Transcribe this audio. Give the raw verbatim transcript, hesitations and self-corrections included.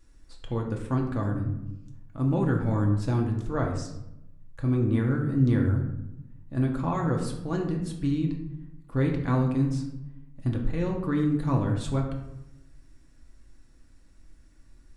toward the front garden. A motor horn sounded thrice, coming nearer and nearer, and a car of splendid speed, great elegance, and a pale green color swept